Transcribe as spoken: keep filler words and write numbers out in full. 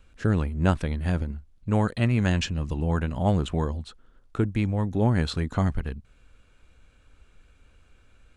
Surely nothing in heaven, nor any mansion of the Lord in all his worlds, could be more gloriously carpeted.